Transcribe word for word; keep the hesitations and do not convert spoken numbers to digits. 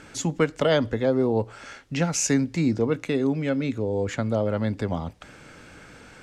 Supertramp che avevo già sentito perché un mio amico ci andava veramente matto.